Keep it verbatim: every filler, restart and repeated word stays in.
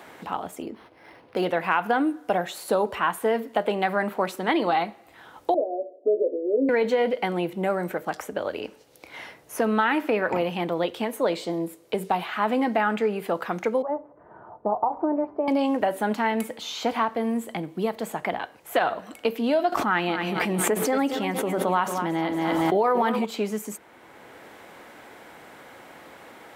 policies. They either have them, but are so passive that they never enforce them anyway, or they get really rigid and leave no room for flexibility. So my favorite way to handle late cancellations is by having a boundary you feel comfortable with, while also understanding that sometimes shit happens and we have to suck it up. So if you have a client who consistently cancels at the last minute, or one who chooses to